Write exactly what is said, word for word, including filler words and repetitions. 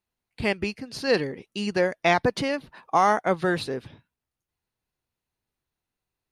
can be considered either appetitive or aversive.